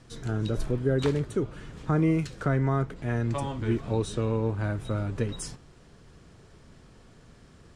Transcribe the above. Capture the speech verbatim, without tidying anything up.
and that's what we are getting too. Honey, kaymak, and we also have uh, dates.